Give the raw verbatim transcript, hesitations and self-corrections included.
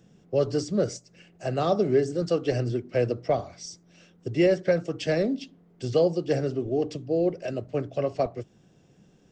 was dismissed, and now the residents of Johannesburg pay the price. The D A's plan for change: dissolve the Johannesburg Water Board and appoint qualified professionals.